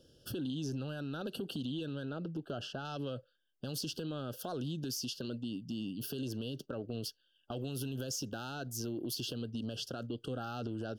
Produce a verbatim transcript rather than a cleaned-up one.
feliz, não é nada que eu queria, não é nada do que eu achava. É um sistema falido, esse sistema de, de infelizmente, para alguns, algumas universidades, o, o sistema de mestrado, doutorado já